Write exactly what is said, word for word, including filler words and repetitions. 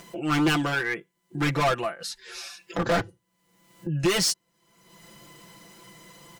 remember regardless. Okay. This